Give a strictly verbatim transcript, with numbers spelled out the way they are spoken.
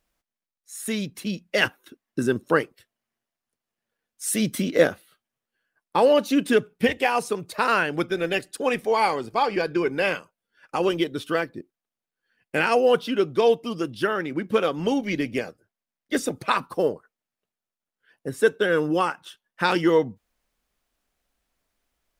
C T F is in Frank. C T F. I want you to pick out some time within the next twenty-four hours. If I were you, I'd do it now. I wouldn't get distracted. And I want you to go through the journey. We put a movie together. Get some popcorn and sit there and watch how your